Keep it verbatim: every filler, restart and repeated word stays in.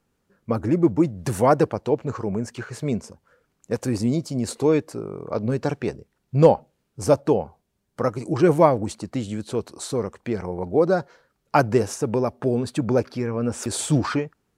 могли бы быть два допотопных румынских эсминца. Это, извините, не стоит одной торпеды. Но зато уже в августе тысяча девятьсот сорок первого года Одесса была полностью блокирована с суши